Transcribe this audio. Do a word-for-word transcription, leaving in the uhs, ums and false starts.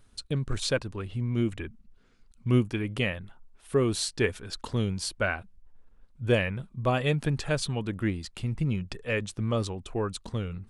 Imperceptibly he moved it, moved it again, froze stiff as Clune spat. Then, by infinitesimal degrees, continued to edge the muzzle towards Clune.